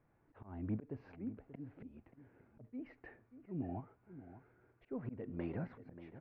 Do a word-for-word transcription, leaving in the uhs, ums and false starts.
Time be but to sleep and feed. A beast no more. Sure he that made us was a